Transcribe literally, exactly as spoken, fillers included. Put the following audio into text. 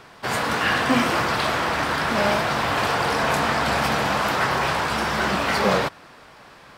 네. 좋아요.